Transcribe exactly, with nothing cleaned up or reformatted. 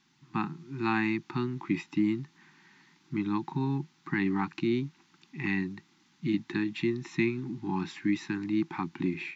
Mak Lai Peng Christine, Milenko Prvacki and Inderjit Singh was recently published.